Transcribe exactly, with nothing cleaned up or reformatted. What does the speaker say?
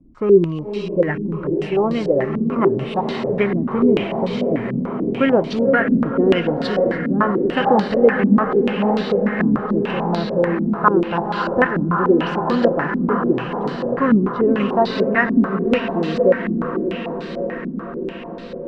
segni della compassione, della vicinanza e della tenerezza di quello a Giuda, capitale del Sud Sudan, è stato un pellegrinaggio economico di pace, affermato il Papa parlando della seconda parte del viaggio. Con lui c'erano infatti tanti di due chiese